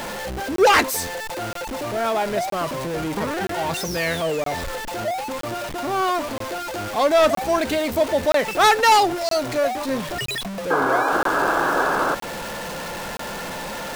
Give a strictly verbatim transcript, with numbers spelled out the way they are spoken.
What? Well, I missed my opportunity. Awesome there. Oh, well. Oh, oh no, it's a fornicating football player. Oh, no! Oh, good. There we go.